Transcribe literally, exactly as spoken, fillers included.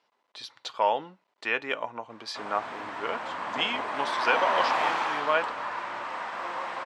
diesem Traum, der dir auch noch ein bisschen nachhängen wird. Wie, musst du selber ausspielen, inwieweit.